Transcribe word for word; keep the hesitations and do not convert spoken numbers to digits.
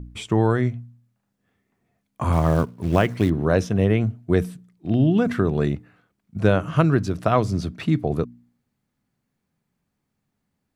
story are likely resonating with literally the hundreds of thousands of people that